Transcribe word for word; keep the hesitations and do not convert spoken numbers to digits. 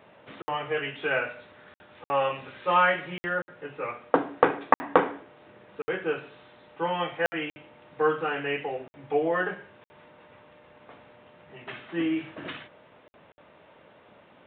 strong, heavy chest. Um, the side here, it's a so it's a strong, heavy bird's eye maple board. You can see